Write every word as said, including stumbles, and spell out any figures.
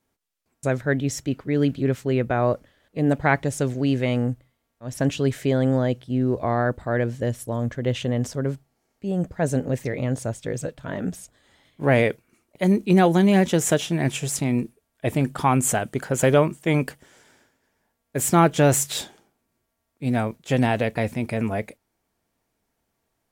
I've heard you speak really beautifully about, in the practice of weaving, essentially feeling like you are part of this long tradition and sort of being present with your ancestors at times. Right. And, you know, lineage is such an interesting, I think, concept, because I don't think it's not just, you know, genetic, I think, and like